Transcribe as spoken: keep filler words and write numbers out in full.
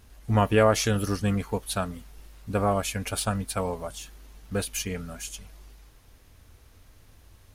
Umawiała się z różnymi chłopcami, dawała się czasami całować, bez przyjemności.